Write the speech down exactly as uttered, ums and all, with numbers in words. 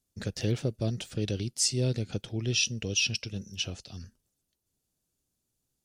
Den Cartellverband Fredericia der katholischen deutschen Studentenschaft an.